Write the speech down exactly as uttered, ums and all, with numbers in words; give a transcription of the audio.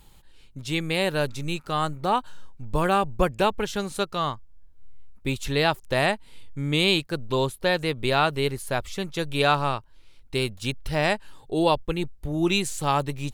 जे में रजनीकांत दा बड़ा बड्डा प्रशंसक आं। पिछले हफ्तै, में इक दोस्तै दे ब्याह् दे रिसैप्शन च गेआ हा ते जित्थै ओह् अपनी पूरी सादगी